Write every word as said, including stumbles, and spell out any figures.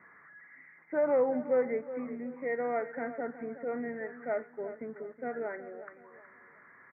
Solo un proyectil ligero alcanza al pinzón en el casco, sin causar daños.